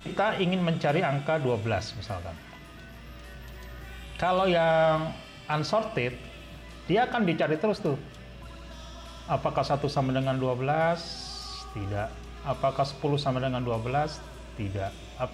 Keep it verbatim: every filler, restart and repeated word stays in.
Kita ingin mencari angka dua belas misalkan. Kalau yang unsorted, dia akan dicari terus tuh. Apakah satu sama dengan dua belas? Tidak. Apakah sepuluh sama dengan dua belas? Tidak.